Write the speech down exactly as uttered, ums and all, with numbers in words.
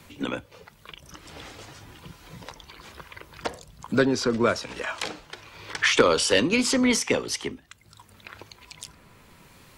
Видного. Да не согласен я. Что, с Энгельсом или с Каутским?